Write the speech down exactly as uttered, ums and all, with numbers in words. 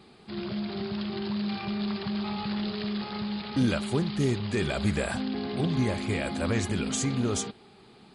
La fuente de la vida. Un viaje a través de los siglos